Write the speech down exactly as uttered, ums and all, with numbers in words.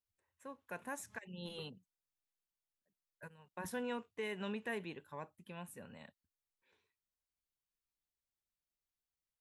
そっか、確かに、あの、場所によって飲みたいビール変わってきますよね。